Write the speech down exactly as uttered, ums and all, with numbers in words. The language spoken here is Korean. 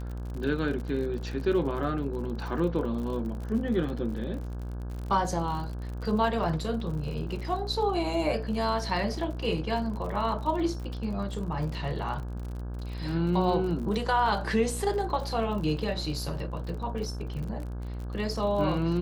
내가 이렇게 제대로 말하는 거는 다르더라. 막 그런 얘기를 하던데. 맞아. 그 말에 완전 동의해. 이게 평소에 그냥 자연스럽게 얘기하는 거랑 퍼블릭 스피킹은 좀 많이 달라. 어, 음, 우리가 글 쓰는 것처럼 얘기할 수 있어야 되거든, 퍼블릭 스피킹은. 그래서 음,